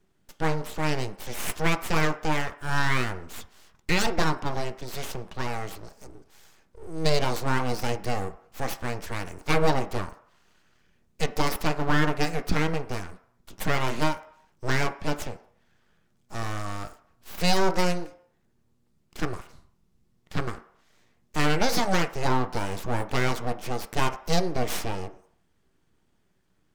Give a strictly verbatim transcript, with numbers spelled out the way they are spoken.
spring training to stretch out their arms. I don't believe position players need as long as they do for spring training. I really don't. It does take a while to get your timing down, to try to hit live pitching. Uh, fielding, come on, come on. And it isn't like the old days where guys would just get into shape